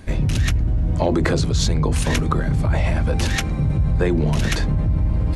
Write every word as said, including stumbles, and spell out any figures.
All because of a single photograph. I have it. They want it.